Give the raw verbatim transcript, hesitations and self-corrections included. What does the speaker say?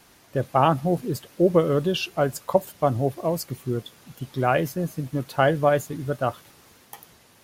Der Bahnhof ist oberirdisch als Kopfbahnhof ausgeführt, die Gleise sind nur teilweise überdacht.